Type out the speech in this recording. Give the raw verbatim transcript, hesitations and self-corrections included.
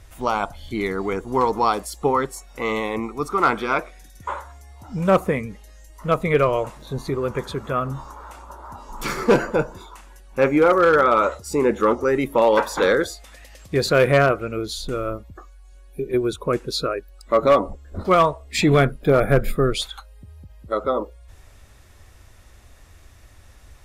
Flap here with Worldwide Sports. And what's going on, Jack? Nothing. Nothing at all since the Olympics are done. Have you ever uh, seen a drunk lady fall upstairs? Yes, I have, and it was uh, it was quite the sight. How come? Well, she went uh, head first. How come?